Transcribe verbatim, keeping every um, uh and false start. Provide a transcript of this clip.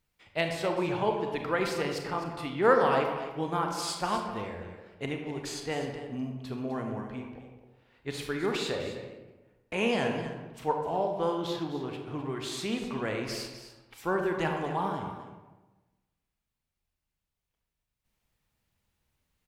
And so we hope that the grace that has come to your life will not stop there, and it will extend to more and more people. It's for your sake and for all those who will, who will receive grace further down the line.